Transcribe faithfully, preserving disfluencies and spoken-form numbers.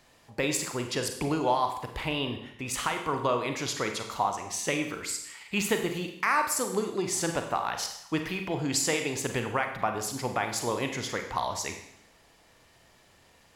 basically just blew off the pain these hyper low interest rates are causing savers. He said that he absolutely sympathized with people whose savings have been wrecked by the central bank's low interest rate policy.